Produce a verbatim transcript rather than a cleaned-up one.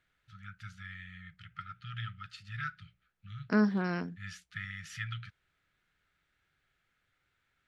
estudiantes de preparatoria o bachillerato, ¿no? Ujú. Este, siendo que